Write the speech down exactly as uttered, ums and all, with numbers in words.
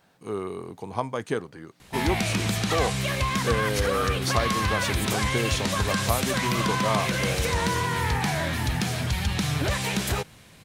この販売経路というこれよくすると、えー、細分化セグメンテーションとかターゲティングとか、えー